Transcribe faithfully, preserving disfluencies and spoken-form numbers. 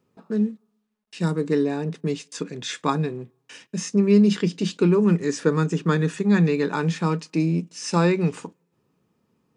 Atmen. Ich habe gelernt, mich zu entspannen, was mir nicht richtig gelungen ist. Wenn man sich meine Fingernägel anschaut, die zeigen v